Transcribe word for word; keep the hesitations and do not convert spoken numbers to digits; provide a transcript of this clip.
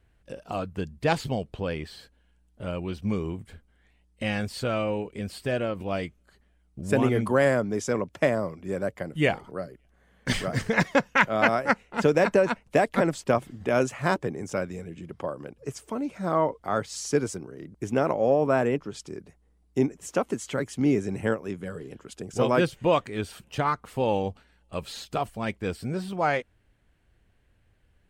uh, the decimal place uh, was moved. And so instead of like sending one... a gram, they sent a pound. Yeah, that kind of yeah. thing. Right. Right. uh, so that does that kind of stuff does happen inside the Energy Department. It's funny how our citizenry is not all that interested in stuff that strikes me as inherently very interesting. So, well, like, this book is chock full of stuff like this, and this is why